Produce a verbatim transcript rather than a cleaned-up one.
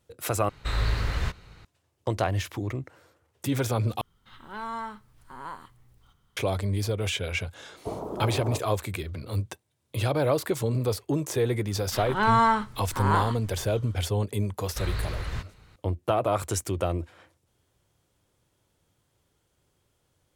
Versand. Und deine Spuren? Die versanden Schlag in dieser Recherche. Aber ich habe nicht aufgegeben. Und ich habe herausgefunden, dass unzählige dieser Seiten auf den Namen derselben Person in Costa Rica lauten. Und da dachtest du dann,